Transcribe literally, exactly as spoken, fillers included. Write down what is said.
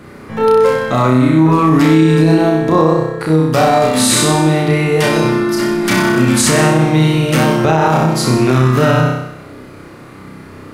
Oh, you were reading a book about some idiot and telling me about another.